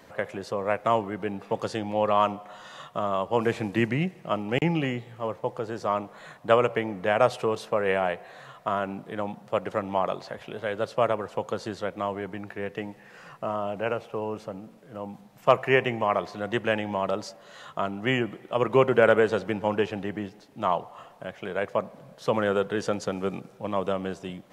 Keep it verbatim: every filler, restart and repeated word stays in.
Actually, so right now we've been focusing more on uh, Foundation D B, and mainly our focus is on developing data stores for A I, and you know for different models actually. Right, that's what our focus is right now. We have been creating uh, data stores, and you know for creating models, you know, deep learning models, and we our go-to database has been Foundation D B now actually. Right, for so many other reasons, and when one of them is the